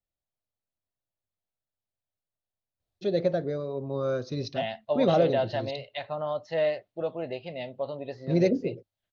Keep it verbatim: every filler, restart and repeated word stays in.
কিছু দেখে থাকবে সিরিজটা, হ্যাঁ খুবই ভালো অবশ্যই এটা কিন্তু হচ্ছে আমি সিরিজটা। এখনো হচ্ছে পুরোপুরি দেখিনি, আমি প্রথম দুইটা তুমি সিজন দেখেছো? দেখছি।